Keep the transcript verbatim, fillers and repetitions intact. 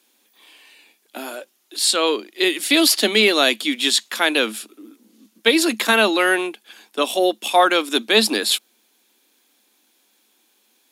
Uh, so it feels to me like you just kind of, basically kind of learned the whole part of the business.